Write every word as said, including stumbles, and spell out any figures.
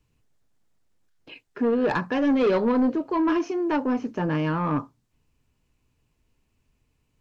그, 아까 전에 영어는 조금 하신다고 하셨잖아요.